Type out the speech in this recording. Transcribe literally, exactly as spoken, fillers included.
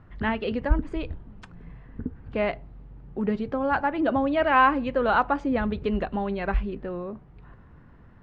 Nah kayak gitu kan pasti kayak udah ditolak tapi nggak mau nyerah gitu loh. Apa sih yang bikin nggak mau nyerah gitu?